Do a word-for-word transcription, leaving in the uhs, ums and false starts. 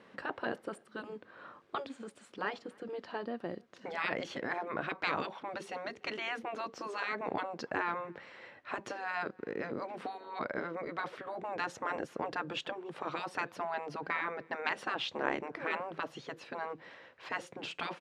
Körper ist das drin und es ist das leichteste Metall der Welt. Ja, ich ähm, habe ja auch ein bisschen mitgelesen sozusagen und ähm, hatte irgendwo äh, überflogen, dass man es unter bestimmten Voraussetzungen sogar mit einem Messer schneiden kann, was ich jetzt für einen festen Stoff